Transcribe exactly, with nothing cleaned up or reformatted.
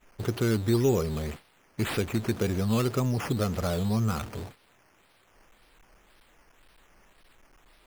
mokytojo bylojimai išsakyti per vienuolika mūsų bendravimo metų.